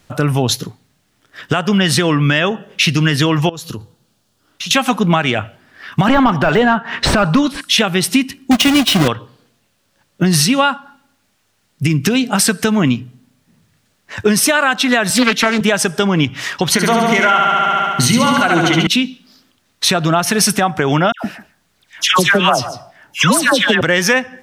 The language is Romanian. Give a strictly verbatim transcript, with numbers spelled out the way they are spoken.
Tatăl vostru, la Dumnezeul meu și Dumnezeul vostru. Și ce a făcut Maria? Maria Magdalena s-a dus și a vestit ucenicilor în ziua dintâi a săptămânii. În seara aceleași zile, cea dintâi a săptămânii. Observăm că era ziua în care ucenicii se adunaseră să stea împreună, ceilalți nu se celebreze